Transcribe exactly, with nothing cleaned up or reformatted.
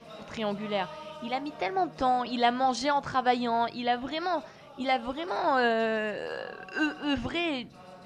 triangulaire. Il a mis tellement de temps, il a mangé en travaillant, il a vraiment, il a vraiment euh, œuvré